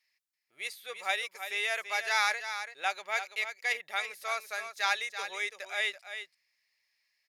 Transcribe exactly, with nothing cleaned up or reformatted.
विश्व भरिक शेयर बाजार लगभग एकहि ढंग सँ संचालित होइत अछि।